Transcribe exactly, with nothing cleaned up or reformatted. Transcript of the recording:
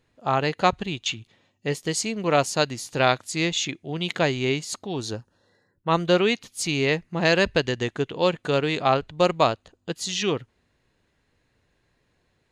Are capricii. Este singura sa distracție și unica ei scuză. M-am dăruit ție mai repede decât oricărui alt bărbat, îți jur.